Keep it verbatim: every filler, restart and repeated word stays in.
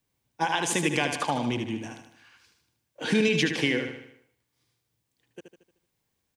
I, I just think that God's calling me to do that. Who needs your care?